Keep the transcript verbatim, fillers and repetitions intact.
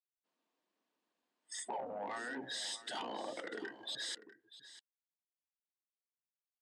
Four stars.